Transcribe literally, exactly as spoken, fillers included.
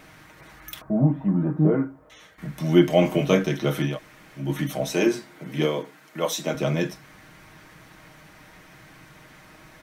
Ou, si vous êtes seul, vous pouvez prendre contact avec la Fédération Homophile française via leur site internet